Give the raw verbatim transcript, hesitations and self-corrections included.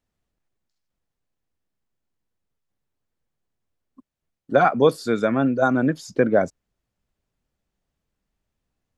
لا بص، زمان ده انا نفسي ترجع.